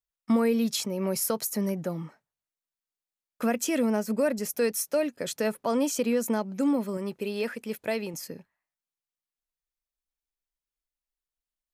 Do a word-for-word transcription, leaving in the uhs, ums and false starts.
Мой личный, мой собственный дом. Квартиры у нас в городе стоят столько, что я вполне серьезно обдумывала, не переехать ли в провинцию.